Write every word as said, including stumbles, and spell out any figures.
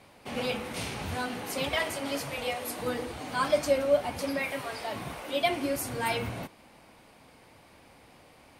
Grade from Saint Anne's English Medium School, Nalacheruvu, Achinpeta Mandal. Freedom gives life.